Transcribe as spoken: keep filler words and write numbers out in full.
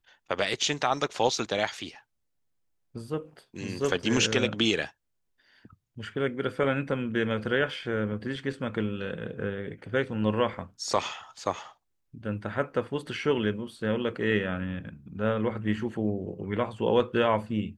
فبقتش انت عندك فواصل تريح فيها. بالظبط مم، بالظبط. فدي مشكلة هي كبيرة. مشكلة كبيرة فعلا. انت ما ما بتريحش، ما بتديش جسمك ال- آه، كفايته من الراحة. صح صح. ده انت حتى في وسط الشغل، بص يقول لك ايه يعني، ده الواحد بيشوفه وبيلاحظه اوقات بيقع فيه.